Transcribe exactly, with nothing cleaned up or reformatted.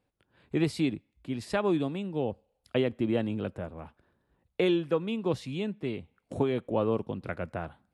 Es decir, que el sábado y domingo hay actividad en Inglaterra. El domingo siguiente juega Ecuador contra Qatar.